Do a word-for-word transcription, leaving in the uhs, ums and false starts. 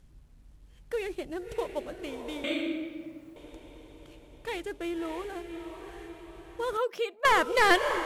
ก็ยังเห็นน้ำตัวปกติดีใครจะไปรู้ล่ะว่าเขาคิดแบบนั้น